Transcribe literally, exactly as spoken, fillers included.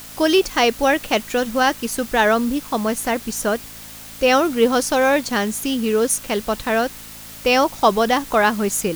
মুকলি ঠাই পোৱাৰ ক্ষেত্ৰত হোৱা কিছু প্ৰাৰম্ভিক সমস্যাৰ পিছত তেওঁৰ গৃহচহৰৰ ঝান্সী হিৰোজ খেলপথাৰত তেওঁক শৱদাহ কৰা হৈছিল।